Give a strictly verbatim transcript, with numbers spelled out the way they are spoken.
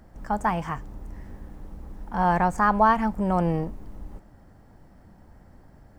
เข้าใจค่ะ เอ่อ เราทราบว่าทางคุณนนท์